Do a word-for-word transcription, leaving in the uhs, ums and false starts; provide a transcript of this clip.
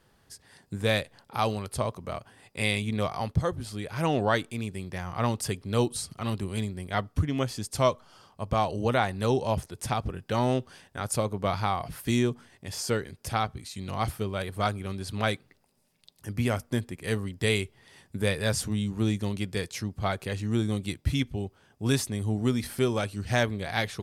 that I want to talk about. And, you know, on purposely, I don't write anything down. I don't take notes. I don't do anything. I pretty much just talk about what I know off the top of the dome. And I talk about how I feel in certain topics. You know, I feel like if I can get on this mic and be authentic every day, that that's where you really going to get that true podcast. You're really going to get people listening who really feel like you're having an actual